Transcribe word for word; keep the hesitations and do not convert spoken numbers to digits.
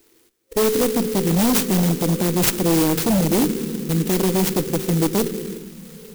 Quatre torpediners van intentar destruir el submarí amb càrregues de profunditat